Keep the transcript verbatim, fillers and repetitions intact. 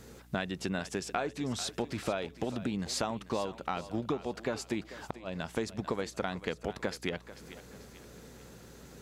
Nájdete nás cez iTunes, Spotify, Podbean, Soundcloud a Google Podcasty, ale aj na facebookovej stránke Podcastiak.